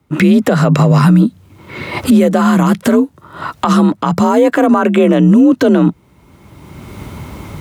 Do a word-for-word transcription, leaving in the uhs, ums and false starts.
भीतः भवामि यदा रात्रौ अहम् अपायकरमार्गेण नूतनं